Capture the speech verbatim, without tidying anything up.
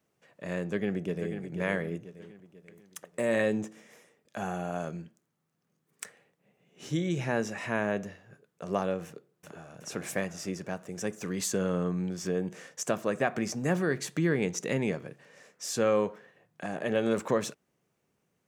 and they're going to be getting gonna be married. Getting, and um, he has had a lot of uh, sort of fantasies about things like threesomes and stuff like that, but he's never experienced any of it. So, uh, and then of course,